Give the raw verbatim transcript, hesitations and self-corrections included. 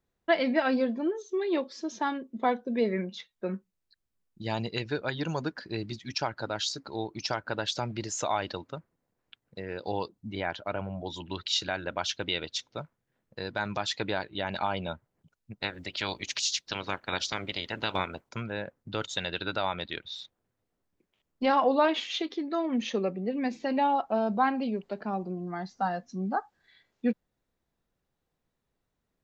Ha, evi ayırdınız mı yoksa sen farklı bir eve mi çıktın? Yani evi ayırmadık. Ee, biz üç arkadaştık. O üç arkadaştan birisi ayrıldı. Ee, o diğer aramın bozulduğu kişilerle başka bir eve çıktı. Ee, ben başka bir yani aynı evdeki o üç kişi çıktığımız arkadaştan biriyle devam ettim ve dört senedir de devam ediyoruz. Ya olay şu şekilde olmuş olabilir. Mesela e, ben de yurtta kaldım üniversite hayatımda.